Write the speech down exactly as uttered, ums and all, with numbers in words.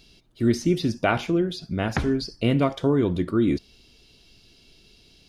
He received his bachelor's, master's, and doctoral degrees.